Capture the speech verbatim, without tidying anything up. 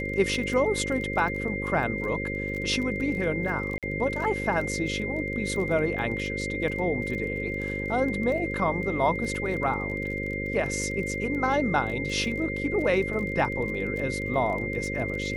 If she drove straight back from Cranbrook, she would be here now, but I fancy she won't be so very anxious to get home today, and may come the longest way round. Yes, it's in my mind she will keep away from Dapplemere as long as ever she